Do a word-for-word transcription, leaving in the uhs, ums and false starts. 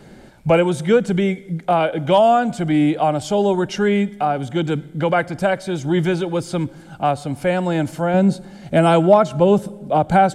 But it was good to be uh, gone, to be on a solo retreat. Uh, it was good to go back to Texas, revisit with some uh, some family and friends. And I watched both uh, pastors